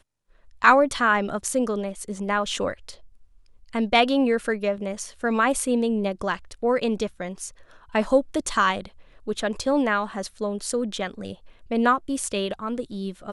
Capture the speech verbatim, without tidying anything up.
Our time of singleness is now short. And begging your forgiveness for my seeming neglect or indifference, I hope the tide, which until now has flown so gently, may not be stayed on the eve of